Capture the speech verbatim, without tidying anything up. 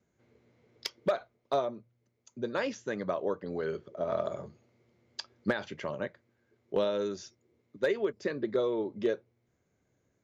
But um, the nice thing about working with uh, Mastertronic was they would tend to go get